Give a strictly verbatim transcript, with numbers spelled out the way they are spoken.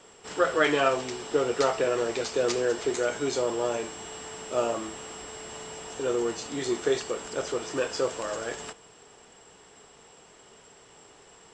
right, right now you go to drop down, I guess, down there and figure out who's online. Um, in other words, using Facebook. That's what it's meant so far, right?